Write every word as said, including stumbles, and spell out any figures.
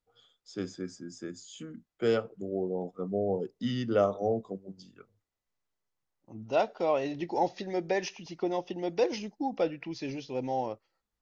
C'est c'est c'est c'est super drôle, hein, vraiment euh, hilarant, comme on dit, hein. D'accord. Et du coup, en film belge, tu t'y connais en film belge du coup ou pas du tout? C'est juste vraiment. euh,